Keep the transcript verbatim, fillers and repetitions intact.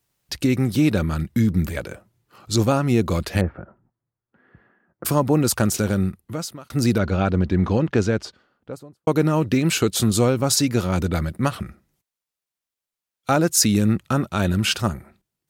gegen jedermann üben werde. So wahr mir Gott helfe. Frau Bundeskanzlerin, was machen Sie da gerade mit dem Grundgesetz, das uns vor genau dem schützen soll, was Sie gerade damit machen? Alle ziehen an einem Strang.